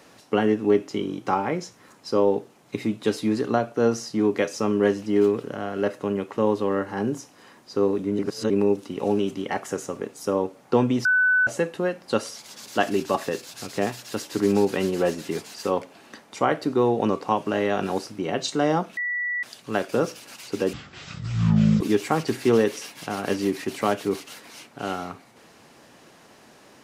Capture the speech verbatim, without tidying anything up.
blend it with the dyes. So if you just use it like this, you will get some residue uh, left on your clothes or hands. So you need to remove the only the excess of it. So don't be aggressive to it, just lightly buff it, okay, just to remove any residue. So try to go on the top layer and also the edge layer like this, so that you're trying to feel it uh, as if you try to uh,